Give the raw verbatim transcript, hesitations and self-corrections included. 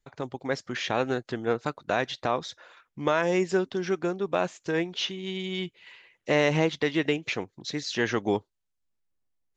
que tá um pouco mais puxado, né? Terminando a faculdade e tal. Mas eu tô jogando bastante é, Red Dead Redemption. Não sei se você já jogou.